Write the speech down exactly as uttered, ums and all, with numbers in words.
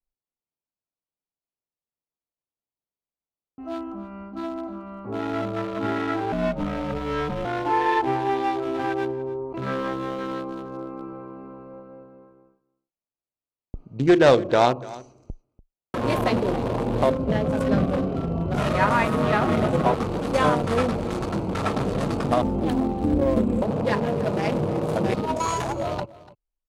Do you love dogs? Yes, I do. Oh. Yeah, I just love them. Yeah, I do love them. Yeah, very much. Oh. Yeah, correct.